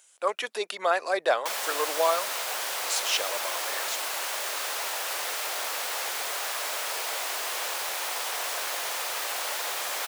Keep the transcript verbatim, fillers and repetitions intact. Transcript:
Don't you think he might lie down for a little while? Missus Shalabaum answered.